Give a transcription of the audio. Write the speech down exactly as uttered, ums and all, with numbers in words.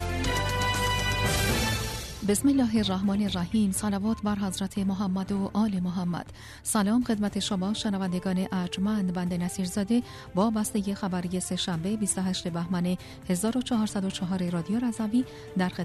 بسم الله الرحمن الرحیم. صلوات بر حضرت محمد و آل محمد. سلام خدمت شما شنوندگان ارجمند. بنده نصیرزاده با بسته خبری سه شنبه بیست و هشتم بهمن هزار و چهارصد و چهار رادیو رضوی در